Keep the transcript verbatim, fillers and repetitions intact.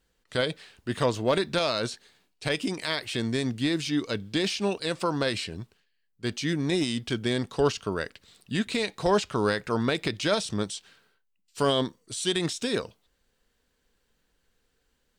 okay? Because what it does, taking action then gives you additional information that you need to then course correct. You can't course correct or make adjustments from sitting still.